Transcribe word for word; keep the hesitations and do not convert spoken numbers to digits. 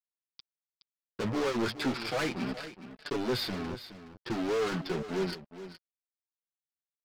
The boy was too frightened to listen to words of wisdom.